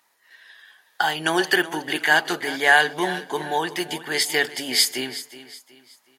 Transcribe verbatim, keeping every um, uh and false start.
Ha inoltre pubblicato degli album con molti di questi artisti.